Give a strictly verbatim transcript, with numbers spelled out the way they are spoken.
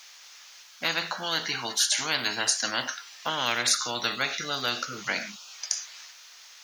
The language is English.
If equality holds true in this estimate, R is called a regular local ring.